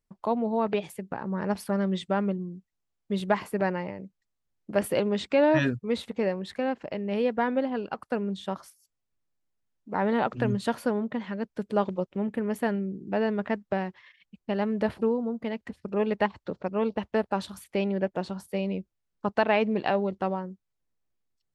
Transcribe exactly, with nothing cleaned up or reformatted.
ارقام وهو بيحسب بقى مع نفسه، انا مش بعمل، مش بحسب انا يعني. بس المشكلة حلو. في- مش في كده، المشكلة في ان هي بعملها لأكتر من شخص، بعملها لأكتر من مم. شخص، وممكن حاجات تتلخبط. ممكن مثلا بدل ما كاتبة الكلام ده في رو، ممكن اكتب في الرول اللي تحته، فالرول اللي تحته ده بتاع شخص تاني وده بتاع شخص تاني، فاضطر اعيد من الأول طبعا.